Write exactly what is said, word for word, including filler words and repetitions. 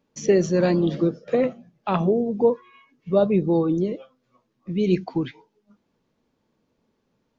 basezeranyijwe p ahubwo babibonye biri kure